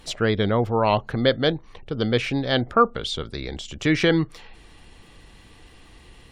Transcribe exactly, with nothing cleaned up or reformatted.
demonstrate an overall commitment to the mission and purpose of the institution.